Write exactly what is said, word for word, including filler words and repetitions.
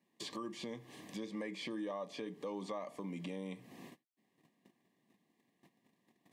description. Just make sure y'all check those out for me, gang.